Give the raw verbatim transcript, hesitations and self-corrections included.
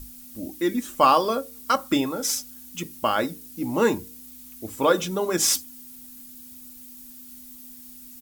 Ele fala apenas de pai e mãe. O Freud não explica